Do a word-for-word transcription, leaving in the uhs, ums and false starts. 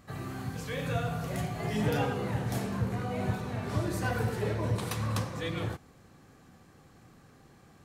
Stranger, Peter. How is that a table? Zeno.